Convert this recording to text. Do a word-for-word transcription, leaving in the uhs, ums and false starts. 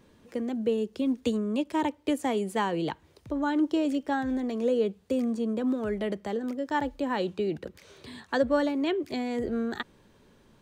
വെക്കുന്ന baking tin correct size ആവില്ല. ഇപ്പോൾ വൺ കെ ജി കാണുന്നുണ്ടെങ്കിൽ എട്ട് ഇഞ്ചിൻ്റെ മോൾഡ് എടുത്താൽ നമുക്ക് കറക്റ്റ് ഹൈറ്റ് കിട്ടും. അതുപോലെ തന്നെ